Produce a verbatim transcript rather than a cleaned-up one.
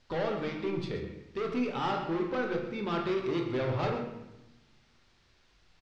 call waiting છે, તેથી આ કોઈ પણ વ્યક્તિ માટે એક વ્યવહારુ